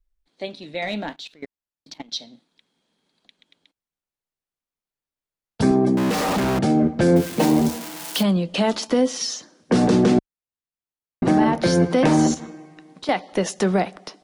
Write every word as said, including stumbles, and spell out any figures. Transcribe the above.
Thank you very much for your attention. Can you catch this? Match this? Check this direct.